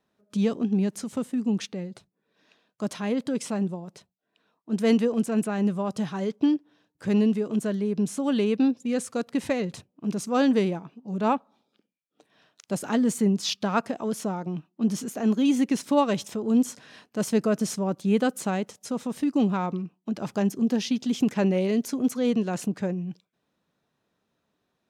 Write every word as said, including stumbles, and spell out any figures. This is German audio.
dir und mir zur Verfügung stellt. Gott heilt durch sein Wort. Und wenn wir uns an seine Worte halten, können wir unser Leben so leben, wie es Gott gefällt. Und das wollen wir ja, oder? Das alles sind starke Aussagen. Und es ist ein riesiges Vorrecht für uns, dass wir Gottes Wort jederzeit zur Verfügung haben und auf ganz unterschiedlichen Kanälen zu uns reden lassen können.